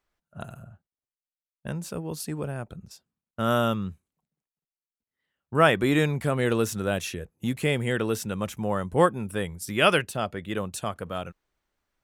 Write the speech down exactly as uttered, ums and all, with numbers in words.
Uh, and so we'll see what happens. Um, right, but you didn't come here to listen to that shit. You came here to listen to much more important things. The other topic you don't talk about it.